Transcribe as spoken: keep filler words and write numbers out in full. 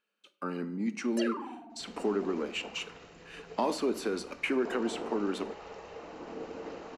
are in a mutually supportive relationship. Also, it says a peer recovery supporter is a